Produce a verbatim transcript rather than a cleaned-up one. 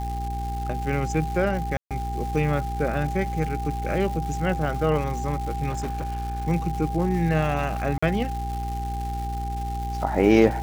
ألفين وستة كانت أقيمت، أنا فاكر كنت أيوة كنت سمعت عن دولة نظمت في ألفين وستة، ممكن تكون ألمانيا. صحيح.